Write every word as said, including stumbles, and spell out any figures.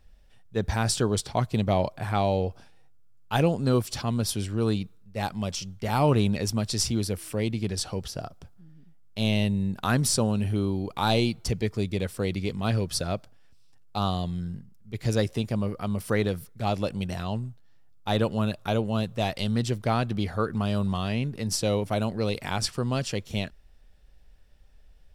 the pastor was talking about how I don't know if Thomas was really that much doubting as much as he was afraid to get his hopes up. Mm-hmm. And I'm someone who I typically get afraid to get my hopes up um, because I think I'm a, I'm afraid of God letting me down. I don't want I don't want that image of God to be hurt in my own mind. And so if I don't really ask for much, I can't